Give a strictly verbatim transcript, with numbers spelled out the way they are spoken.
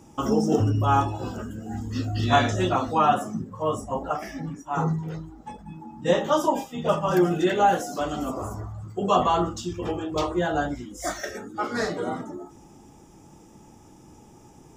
ngobomi bakho but engakwazi because awukahlonipha. Then xa sowufika phaa you realize ubana ngaba ubabala uThixo ebomini bakho uyalandisa. Amen.